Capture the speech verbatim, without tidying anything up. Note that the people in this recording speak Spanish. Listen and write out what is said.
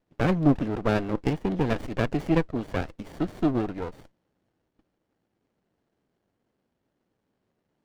Tal núcleo urbano es el de la ciudad de Siracusa y sus suburbios.